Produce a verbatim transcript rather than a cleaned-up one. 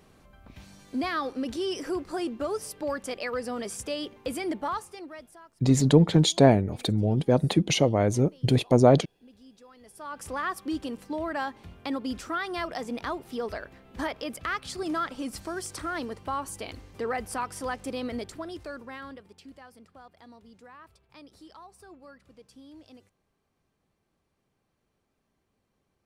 Now, McGee, who played both sports at Arizona State, is in the Boston Red Sox. Diese dunklen Stellen auf dem Mond werden typischerweise durch Basalte. McGee joined the Sox last week in Florida and will be trying out as an outfielder, but it's actually not his first time with Boston. The Red Sox selected him in the twenty-third round of the two thousand twelve M L B draft, and he also worked with the team in